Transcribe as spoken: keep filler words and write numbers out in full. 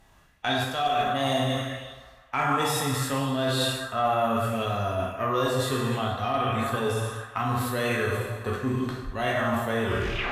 I just thought like, man, I'm missing so much of uh, a relationship with my daughter because I'm afraid of the poop, right? I'm afraid of it.